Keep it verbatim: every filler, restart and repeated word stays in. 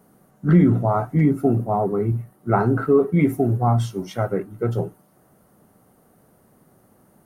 绿花玉凤花为兰科玉凤花属下的一个种。